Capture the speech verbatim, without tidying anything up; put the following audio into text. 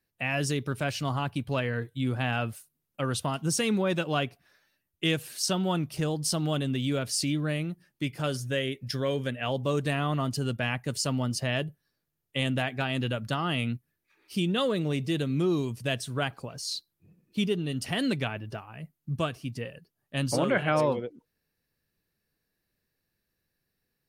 as a professional hockey player, you have a response the same way that like if someone killed someone in the U F C ring because they drove an elbow down onto the back of someone's head and that guy ended up dying, he knowingly did a move that's reckless. He didn't intend the guy to die, but he did. And so I wonder how